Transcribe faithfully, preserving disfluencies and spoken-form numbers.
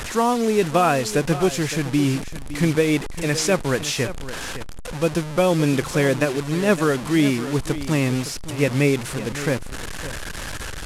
strongly advised that the butcher should be conveyed in a separate ship, but the bellman declared that would never agree with the plans he had made for the trip.